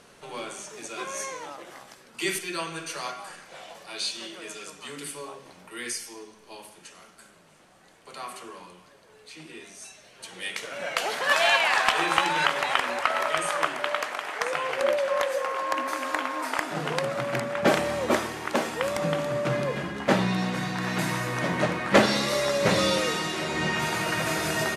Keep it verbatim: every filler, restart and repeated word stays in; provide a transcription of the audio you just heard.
Was is as gifted on the track as she is as beautiful and graceful off the track. But after all, she is Jamaican. Ladies and gentlemen, our guest speaker, Simon Richards.